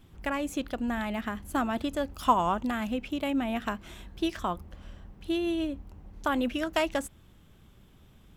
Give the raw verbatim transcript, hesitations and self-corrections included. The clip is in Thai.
ใกล้ชิดกับนายนะคะสามารถที่จะขอนายให้พี่ได้ไหมอะคะพี่ขอพี่ตอนนี้พี่ก็ใกล้เกษียณ